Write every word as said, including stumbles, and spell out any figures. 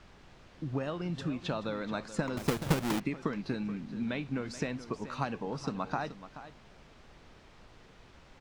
well into each other and like sounded so totally different and made no sense but were kind of awesome. Like I